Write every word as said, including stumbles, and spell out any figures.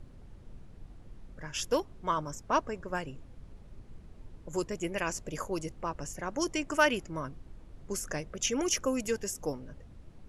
Про что мама с папой говорили. Вот один раз приходит папа с работы и говорит маме: пускай почемучка уйдет из комнаты.